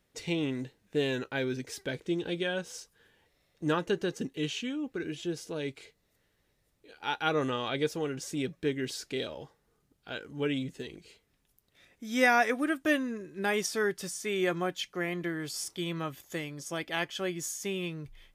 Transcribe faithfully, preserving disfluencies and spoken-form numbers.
entertained than I was expecting, I guess. Not that that's an issue, but it was just like, I, I don't know. I guess I wanted to see a bigger scale. Uh, what do you think? Yeah, it would have been nicer to see a much grander scheme of things, like actually seeing